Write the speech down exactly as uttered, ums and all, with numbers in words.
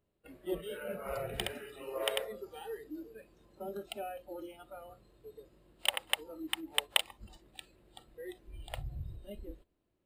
Thunder Sky, forty amp hour. Okay. seventy-two volts. Very sweet. Thank you.